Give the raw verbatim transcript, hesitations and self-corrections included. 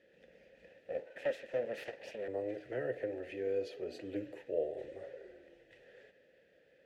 Critical reception among American reviewers was lukewarm.